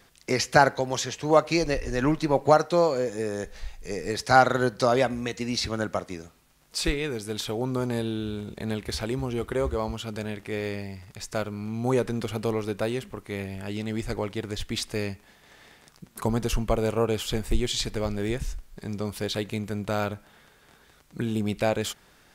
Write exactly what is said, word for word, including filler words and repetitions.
estar como se estuvo aquí en el último cuarto, eh, eh, estar todavía metidísimo en el partido. Sí, desde el segundo en el, en el que salimos yo creo que vamos a tener que estar muy atentos a todos los detalles, porque allí en Ibiza cualquier despiste cometes un par de errores sencillos y se te van de diez, entonces hay que intentar limitar eso.